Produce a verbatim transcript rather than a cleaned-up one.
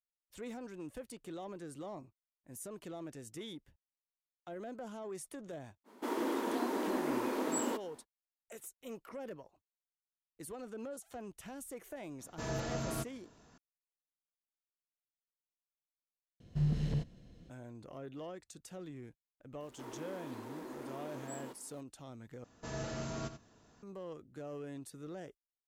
three hundred fifty kilometers long and some kilometers deep. I remember how we stood there and thought, it's incredible. It's one of the most fantastic things I have ever seen. And I'd like to tell you about a journey that I had some time ago. I remember going to the lake